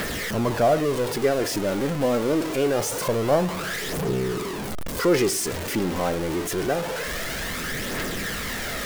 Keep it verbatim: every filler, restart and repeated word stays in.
Ama Guardians of the Galaxy'den bir Marvel'ın en az tanınan projesi film haline getirilen.